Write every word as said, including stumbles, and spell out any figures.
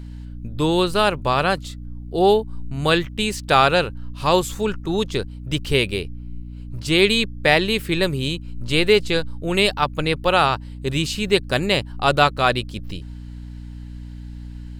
दो ज्हार बारां च, ओह् मल्टी-स्टारर हाउसफुल टू च दिक्खे गे, जेह्‌ड़ी पैह्‌ली फिल्म ही जेह्‌दे च उ'नें अपने भ्राऽ रिशी दे कन्नै अदाकारी कीती।